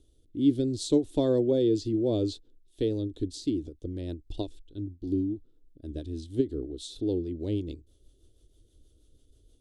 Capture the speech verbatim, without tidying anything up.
Even so far away as he was, Phelan could see that the man puffed and blew, and that his vigor was slowly waning.